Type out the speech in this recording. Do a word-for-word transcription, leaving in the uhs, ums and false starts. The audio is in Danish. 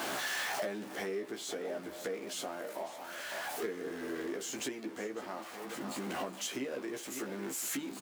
alle pabesagerne bag sig, og øh, jeg synes egentlig, at Pape har håndteret det efterfølgende fint.